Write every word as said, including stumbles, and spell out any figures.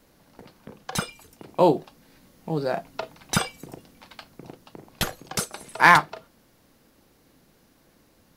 Oh, what was that? Ow.